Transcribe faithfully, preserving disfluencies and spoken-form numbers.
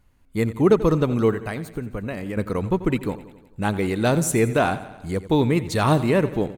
என் கூட பிறந்தவங்களோட time spend பண்ண எனக்கு ரொம்ப பிடிக்கும். நாங்க எல்லாரும் சேர்ந்தா எப்பவுமே ஜாலியா இருப்போம்.